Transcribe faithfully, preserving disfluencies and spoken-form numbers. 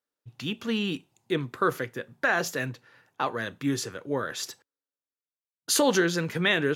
deeply imperfect at best and outright abusive at worst. Soldiers and commanders